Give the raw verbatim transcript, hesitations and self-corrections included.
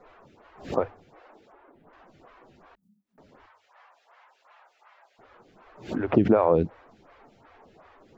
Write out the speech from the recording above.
はい。Le Kevlar, heu